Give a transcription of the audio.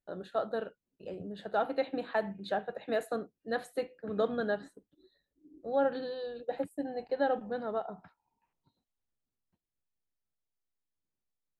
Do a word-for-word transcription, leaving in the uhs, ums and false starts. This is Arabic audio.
مش هقدر، يعني مش هتعرفي تحمي حد، مش عارفة تحمي أصلا نفسك وضامنة نفسك. هو ال- بحس إن كده ربنا بقى.